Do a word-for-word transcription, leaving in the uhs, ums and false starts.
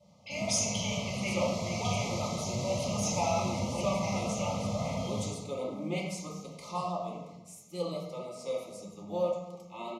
Pimps and candy, so which is going to mix with the carbon still left on the surface of the wood, and